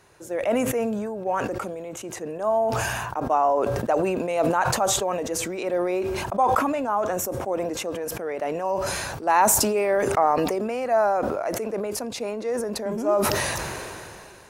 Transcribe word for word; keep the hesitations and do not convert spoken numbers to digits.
Is there anything you want the community to know about that we may have not touched on, and just reiterate about coming out and supporting the Children's Parade? I know last year um, they made a, I think they made some changes in terms mm-hmm. of